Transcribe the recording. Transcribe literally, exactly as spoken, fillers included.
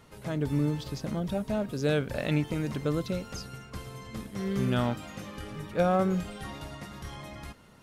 kind of moves does Hitmontop have? Does it have anything that debilitates? Mm. No. Um...